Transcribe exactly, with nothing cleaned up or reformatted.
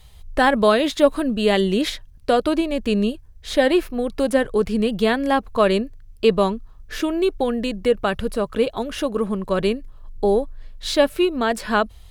তাঁর বয়স যখন বিয়াল্লিশ, ততদিনে তিনি শরীফ মুর্তজার অধীনে জ্ঞানলাভ করেন এবং সুন্নি পণ্ডিতদের পাঠচক্রে অংশগ্রহণ করেন ও শাফিঈ মাজহাব